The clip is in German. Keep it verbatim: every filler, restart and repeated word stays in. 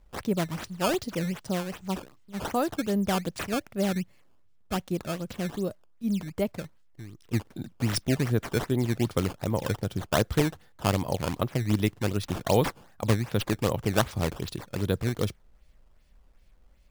Okay, aber was wollte der Historiker? Was, was sollte denn da bezweckt werden? Da geht eure Klausur in die Decke. Und dieses Buch ist jetzt deswegen so gut, weil es einmal euch natürlich beibringt, gerade auch am Anfang, wie legt man richtig aus, aber wie versteht man auch den Sachverhalt richtig. Also der bringt euch